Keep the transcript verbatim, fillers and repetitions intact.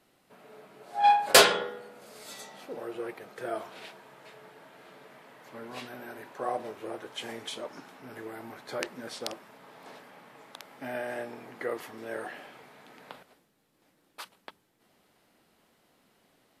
as far as I can tell. If I run into any problems, I'll have to change something. Anyway, I'm going to tighten this up and go from there.